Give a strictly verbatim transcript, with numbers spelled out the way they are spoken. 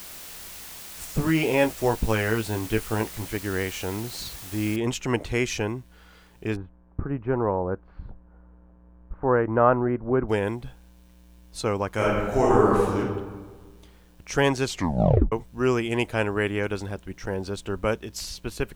three and four players in different configurations. The instrumentation is pretty general. It's for a non-reed woodwind, so like a quarter or flute. Transistor, really any kind of radio, doesn't have to be transistor, but it's specific